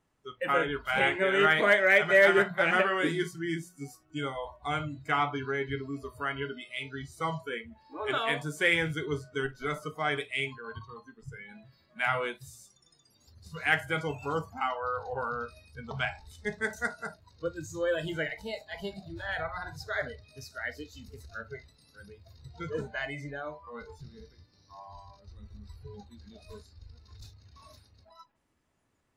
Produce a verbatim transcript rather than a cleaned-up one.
the pound your back. Right, point right I, there. I, I, I remember when it used to be this, you know, ungodly rage. You had to lose a friend. You had to be angry something. Well, and, no. and to Saiyans, it was their justified anger into Super Saiyan. Now it's accidental birth power or in the back. But it's the way that he's like, I can't, I can't get you mad. I don't know how to describe it. Describes it. She gets it perfect. Really, is it that easy now? Oh wait, let's see if we get anything. Oh, this one's cool.